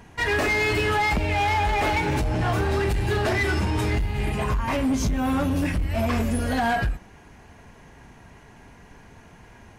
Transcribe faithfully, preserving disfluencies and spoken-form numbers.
I was young and in love.